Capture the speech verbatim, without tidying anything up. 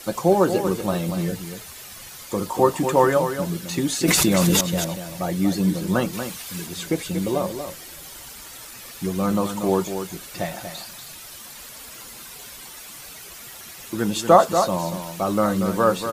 The chords that we're playing here, go to chord tutorial number two sixty on this channel by using the link in the description below. You'll learn those chords with tabs. We're going to start the song by learning the verses.